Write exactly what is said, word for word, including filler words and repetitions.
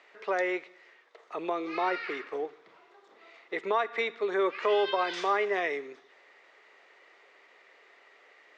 plague among my people, if my people who are called by my name